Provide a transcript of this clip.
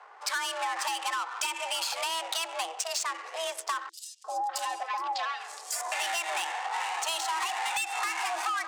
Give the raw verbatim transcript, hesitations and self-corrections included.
Time now taken up. Deputy Sinead Gibney. Tisha, please stop. Gibney. Tisha, it's back and forth.